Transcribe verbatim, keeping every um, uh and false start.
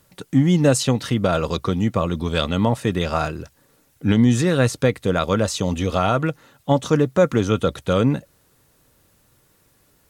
huit nations tribales reconnues par le gouvernement fédéral. Le musée respecte la relation durable entre les peuples autochtones